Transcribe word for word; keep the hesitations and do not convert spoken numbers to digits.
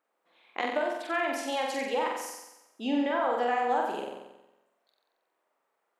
And both times he answered, yes, you know that I love you.